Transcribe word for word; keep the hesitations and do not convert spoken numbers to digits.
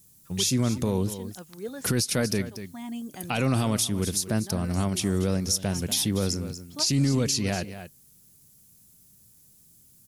She went both. Chris tried to, I don't know how much you would have spent on or how much you were willing to spend, but she wasn't, she knew what she had.